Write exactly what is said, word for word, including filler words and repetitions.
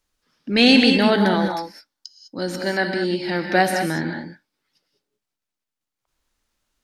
Maybe Donald was gonna be her best man.